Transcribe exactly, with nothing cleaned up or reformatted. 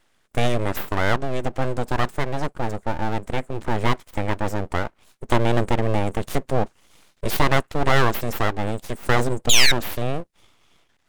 tenho me formado, e depois no doutorado foi a mesma coisa. Eu entrei com um projeto que tinha que apresentar e também não terminei. Então, tipo, isso é natural, assim, sabe? A gente faz um plano assim